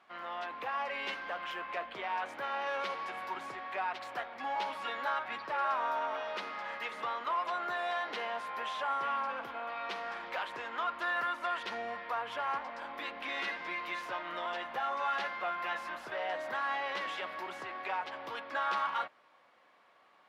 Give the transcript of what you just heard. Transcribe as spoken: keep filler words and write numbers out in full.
Но Гарри, так же как я знаю, ты в курсе, как стать музой на битах. И взволнованные не спеша каждой ноты разожгу пожар. Беги, беги со мной, давай погасим свет. Знаешь, я в курсе, как плыть на